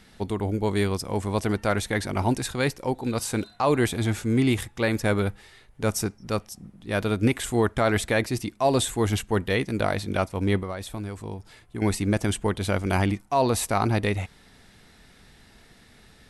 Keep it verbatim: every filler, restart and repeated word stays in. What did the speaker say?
door de honkbalwereld over wat er met Tyler Skaggs aan de hand is geweest. Ook omdat zijn ouders en zijn familie geclaimd hebben dat, ze, dat, ja, dat het niks voor Tyler Skaggs is, die alles voor zijn sport deed. En daar is inderdaad wel meer bewijs van. Heel veel jongens die met hem sporten zeiden van, nou, hij liet alles staan. Hij deed